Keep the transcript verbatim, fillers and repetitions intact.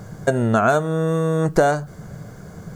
أنعمت